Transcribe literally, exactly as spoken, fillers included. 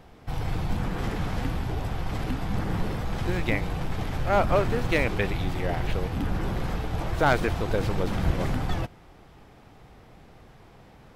This is getting... Uh, oh, this is getting a bit easier, actually. It's not as difficult as it was before.